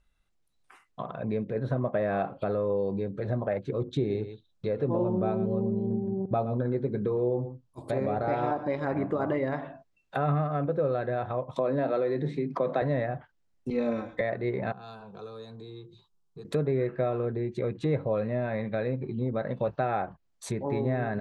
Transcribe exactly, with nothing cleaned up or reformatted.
Ah, gameplay itu sama kayak kalau gameplay sama kayak C O C. Dia itu bangun-bangun Oh, bangunan gitu gedung oke. kayak TH barak. TH gitu ada ya? Ah, ah, ah, betul ada hall- hallnya kalau itu si kotanya ya. Iya. Kayak di ah, ah, kalau yang di itu di kalau di C O C hallnya ini kali ini ibaratnya kota, city-nya. Oh.